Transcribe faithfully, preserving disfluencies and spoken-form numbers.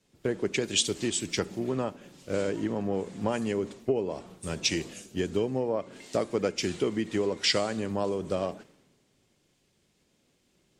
Preko četiristo tisuća kuna e, imamo manje od pola, znači je domova, tako da će to biti olakšanje malo da